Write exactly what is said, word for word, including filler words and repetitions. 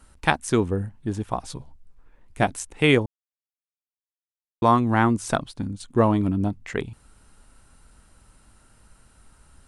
Cat silver is a fossil. Cat's tail, long round substance growing on a nut tree.